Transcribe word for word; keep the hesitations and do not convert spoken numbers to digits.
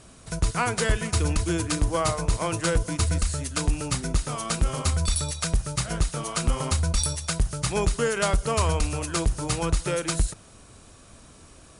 áńgẹ́lì tó ń gbére wá hundred B T C ló mú mi tànà ẹ̀ tànà. mo gbéra tán mo lógo wọn tẹ́rí sí.